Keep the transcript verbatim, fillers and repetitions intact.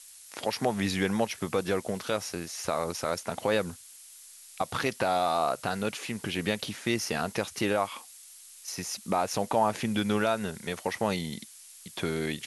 franchement, visuellement, tu peux pas dire le contraire, c'est, ça, ça reste incroyable. Après, t'as, t'as un autre film que j'ai bien kiffé, c'est Interstellar. C'est, bah, c'est encore un film de Nolan, mais franchement, il, il te, il